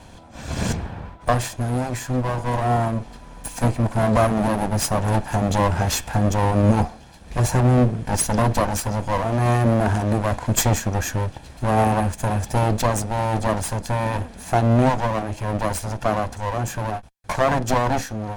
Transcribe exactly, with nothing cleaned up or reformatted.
آشنایی ایشون با قرآن فکر میکنم برمیگرده به سالهای پنجاه و هشت پنجاه و نه از همون به اصطلاح جلسات قرآن محلی و کوچه شروع شد و رفته رفته جذب جلسات فنی قرآن که جلسات قرائت قرآن شد. کار جاریشون بود